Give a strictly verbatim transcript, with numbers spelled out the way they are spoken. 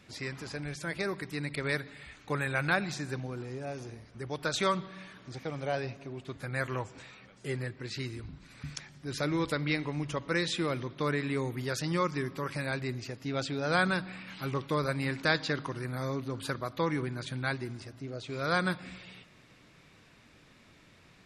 residentes en el extranjero, que tiene que ver con el análisis de modalidades de, de votación. Consejero Andrade, qué gusto tenerlo en el presidio. Les saludo también con mucho aprecio al doctor Elio Villaseñor, director general de Iniciativa Ciudadana, al doctor Daniel Thatcher, coordinador de Observatorio Binacional de Iniciativa Ciudadana,